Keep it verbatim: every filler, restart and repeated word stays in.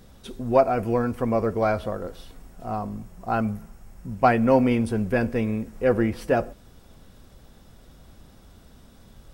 what I've learned from other glass artists. Um, I'm by no means inventing every step